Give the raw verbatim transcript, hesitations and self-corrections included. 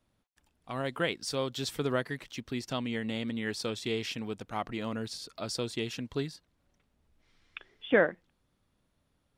All right, great. So just for the record, could you please tell me your name and your association with the Property Owners Association, please? Sure.